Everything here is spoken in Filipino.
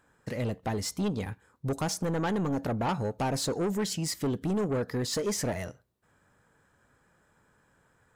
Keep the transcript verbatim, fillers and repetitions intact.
Israel at Palestina, bukas na naman ang mga trabaho para sa overseas Filipino workers sa Israel.